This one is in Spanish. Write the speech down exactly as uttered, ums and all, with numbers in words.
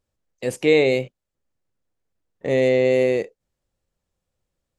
Es que eh,